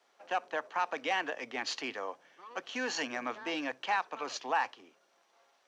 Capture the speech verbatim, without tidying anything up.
up their propaganda against Tito, accusing him of being a capitalist lackey.